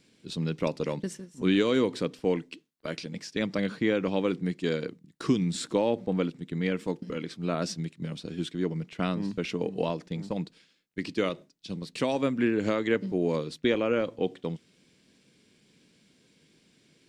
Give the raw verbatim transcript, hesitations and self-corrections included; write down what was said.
som ni pratade om. Precis. Och det gör ju också att folk verkligen extremt engagerade och har väldigt mycket kunskap om väldigt mycket mer. Folk börjar liksom lära sig mycket mer om så här, hur ska vi jobba med transfers och, och allting mm. sånt. Vilket gör att, att kraven blir högre på spelare och de